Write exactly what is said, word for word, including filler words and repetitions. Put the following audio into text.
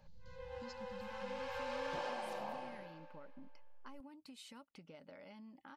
Very important. I want to shop together and I